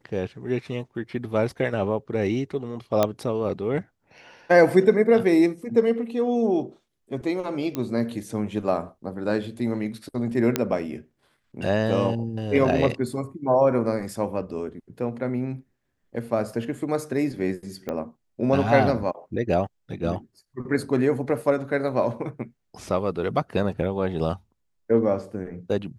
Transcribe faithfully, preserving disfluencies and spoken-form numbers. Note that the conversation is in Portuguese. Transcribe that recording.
cara. Eu já tinha curtido vários carnaval por aí, todo mundo falava de Salvador. É, eu fui também para ver. Eu fui também porque eu, eu tenho amigos, né, que são de lá. Na verdade, tenho amigos que são do interior da Bahia. É, Então, tem algumas aí, pessoas que moram lá em Salvador. Então, para mim, é fácil. Então, acho que eu fui umas três vezes para lá. Uma no ah, Carnaval. legal, legal. Se for para escolher, eu vou para fora do Carnaval. Salvador é bacana, cara, eu gosto de lá. Eu gosto também. Cidade